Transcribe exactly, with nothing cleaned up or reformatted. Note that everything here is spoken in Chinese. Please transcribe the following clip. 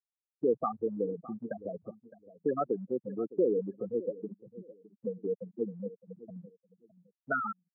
又发生了经济大改革，所以它等于说整个个人的存货的连接很多很多人的存货。那